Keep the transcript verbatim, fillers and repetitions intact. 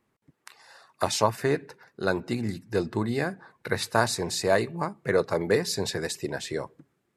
Açò fet, l'antic llic del Túria restà sense aigua però també sense destinació.